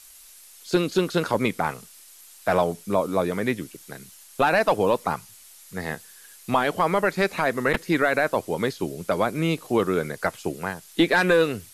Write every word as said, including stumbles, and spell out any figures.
ซึ่งซึ่งซึ่งเขามีตังค์แต่เราเราเรายังไม่ได้อยู่จุดนั้นรายได้ต่อหัวเราต่ำนะฮะหมายความว่าประเทศไทยเป็นประเทศที่รายได้ต่อหัวไม่สูงแต่ว่าหนี้ครัวเรือนเนี่ยกลับสูงมากอีกอันนึง